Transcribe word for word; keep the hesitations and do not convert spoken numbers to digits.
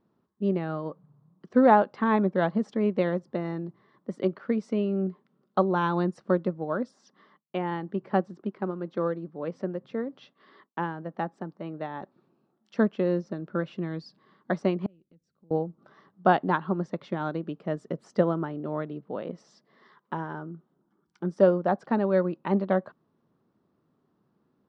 you know, throughout time and throughout history, there has been this increasing allowance for divorce. And because it's become a majority voice in the church, uh, that that's something that churches and parishioners are saying, hey, it's cool, but not homosexuality because it's still a minority voice. Um, and so that's kind of where we ended our